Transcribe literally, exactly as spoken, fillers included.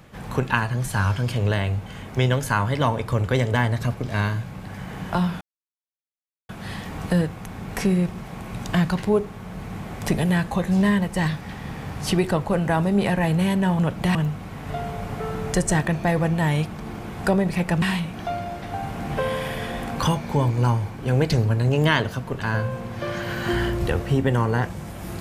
คุณอาทั้งสาวทั้งแข็งแรงมีน้องสาวให้ลองอีกคนก็ยังได้นะครับคุณอาอ๋อเออคืออาก็พูดถึงอนาคตข้างหน้านะจ๊ะชีวิตของคนเราไม่มีอะไรแน่นอนหนดได้จะจากกันไปวันไหนก็ไม่มีใครกำได้ครอบครัวของเรายังไม่ถึงวันนั้นง่ายๆหรอกครับคุณอาเดี๋ยวพี่ไปนอนแล้ว